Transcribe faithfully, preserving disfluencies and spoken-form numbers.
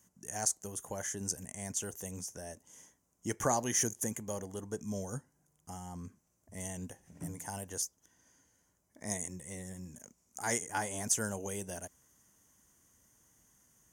ask those questions and answer things that you probably should think about a little bit more, um, and and kind of just and and I I answer in a way that I